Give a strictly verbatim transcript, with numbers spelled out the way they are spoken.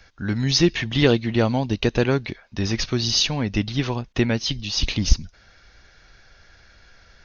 Le musée publie régulièrement des catalogues, des expositions et des livres thématiques du cyclisme.